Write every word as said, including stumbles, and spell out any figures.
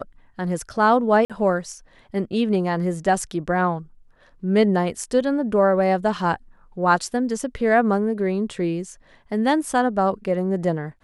on his cloud-white horse, and evening on his dusky brown. Midnight stood in the doorway of the hut, watched them disappear among the green trees, and then set about getting the dinner.